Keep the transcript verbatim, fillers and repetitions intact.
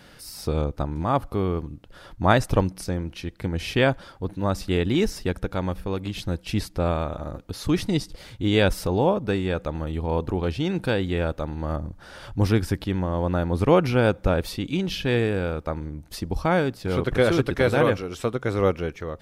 з там мавкою, майстром цим чи кимось ще. От у нас є ліс, як така міфологічна чиста сущність, і є село, де є там його друга жінка, є там мужик, з яким вона йому зроджує, та всі інші, там всі бухають, що таке, що таке зроджує? Що таке зроджує, чувак?